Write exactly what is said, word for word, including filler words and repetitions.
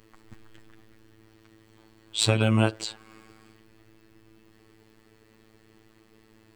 سلامات.